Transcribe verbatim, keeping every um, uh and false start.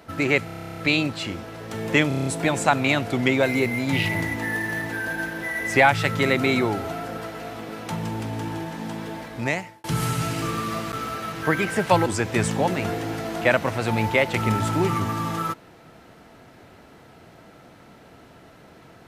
De repente, tem uns pensamentos meio alienígenas. Você acha que ele é meio... né? Por que que você falou que os E Tês comem? Que era pra fazer uma enquete aqui no estúdio?